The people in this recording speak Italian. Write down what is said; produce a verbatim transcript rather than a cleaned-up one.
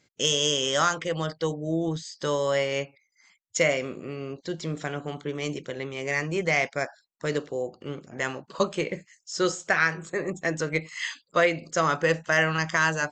e ho anche molto gusto e cioè, mm, tutti mi fanno complimenti per le mie grandi idee, poi, poi dopo mm, abbiamo poche sostanze, nel senso che poi insomma per fare una casa